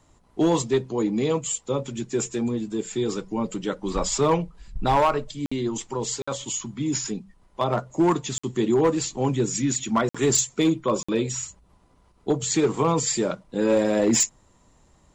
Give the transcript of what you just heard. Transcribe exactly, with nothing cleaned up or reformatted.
os depoimentos, tanto de testemunha de defesa quanto de acusação, na hora que os processos subissem para cortes superiores, onde existe mais respeito às leis, observância é,